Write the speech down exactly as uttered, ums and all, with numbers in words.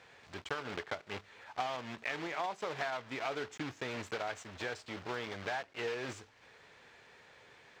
determined to cut me. Um, and we also have the other two things that I suggest you bring, and that is